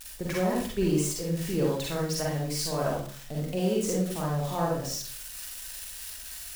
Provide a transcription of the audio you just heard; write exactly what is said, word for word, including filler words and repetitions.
The draft beast in the field turns the heavy soil and aids in final harvest.